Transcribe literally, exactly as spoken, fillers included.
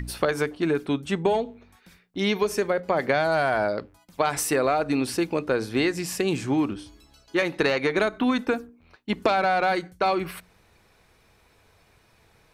Isso faz aquilo, é tudo de bom. E você vai pagar parcelado em não sei quantas vezes, sem juros. E a entrega é gratuita. E parará e tal, e